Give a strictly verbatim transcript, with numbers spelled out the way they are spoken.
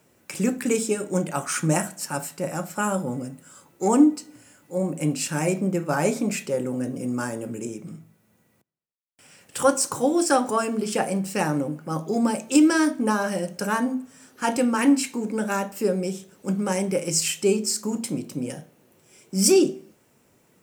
glückliche und auch schmerzhafte Erfahrungen und um entscheidende Weichenstellungen in meinem Leben. Trotz großer räumlicher Entfernung war Oma immer nahe dran, hatte manch guten Rat für mich und meinte es stets gut mit mir. Sie